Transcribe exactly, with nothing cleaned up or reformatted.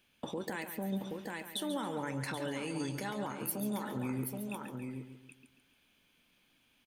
好大風，好大風，中環環球里而家橫風橫雨，風橫雨。